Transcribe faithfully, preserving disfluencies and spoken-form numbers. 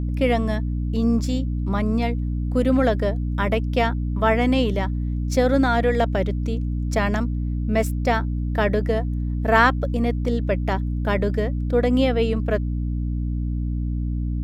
കിഴങ്ങ്, ഇഞ്ചി, മഞ്ഞൾ, കുരുമുളക്, അടയ്ക്ക, വഴനയില, ചെറുനാരുള്ള പരുത്തി, ചണം, മെസ്റ്റ, കടുക്, റാപ് ഇനത്തിൽപ്പെട്ട കടുക് തുടങ്ങിയവയും പ്ര